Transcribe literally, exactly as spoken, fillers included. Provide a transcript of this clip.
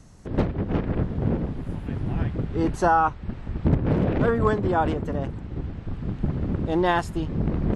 It's uh, very windy out here today and nasty.